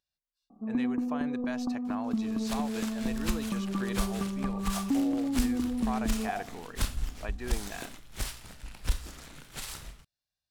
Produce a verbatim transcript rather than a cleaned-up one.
and they would find the best technology to solve it, and they'd really just create a whole field, a whole new product category by doing that.